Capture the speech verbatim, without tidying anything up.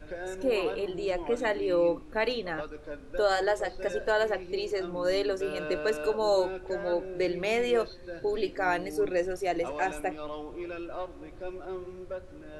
Es que el día que salió Karina, todas las, ac- casi todas las actrices, modelos y gente pues como, como del medio publicaban en sus redes sociales hasta